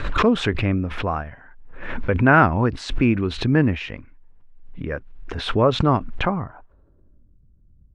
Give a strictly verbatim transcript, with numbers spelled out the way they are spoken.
Closer came the flyer, but now its speed was diminishing. Yet this was not Tara.